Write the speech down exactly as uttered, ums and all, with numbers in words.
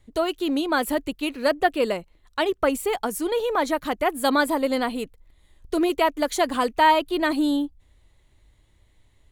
सांगतोय की मी माझं तिकीट रद्द केलंय आणि पैसे अजूनही माझ्या खात्यात जमा झालेले नाहीत. तुम्ही त्यात लक्ष घालताय की नाही?